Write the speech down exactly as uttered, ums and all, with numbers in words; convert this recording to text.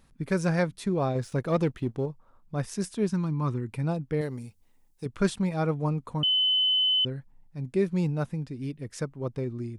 Because I have two eyes, like other people, my sisters and my mother cannot bear me. They push me out of one corner and give me nothing to eat except what they leave.